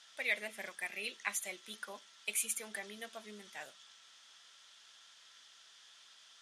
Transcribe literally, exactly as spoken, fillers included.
superior del ferrocarril hasta el pico existe un camino pavimentado.